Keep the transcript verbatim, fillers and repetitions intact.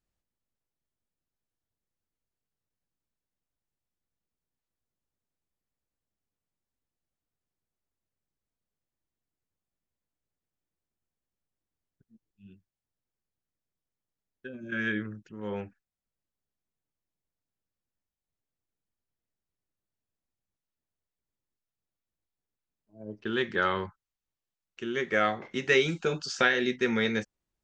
É, muito bom. Ah, que legal, que legal. E daí então tu sai ali de manhã